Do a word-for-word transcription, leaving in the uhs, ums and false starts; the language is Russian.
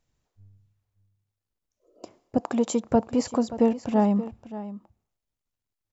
подключить подписку сберпрайм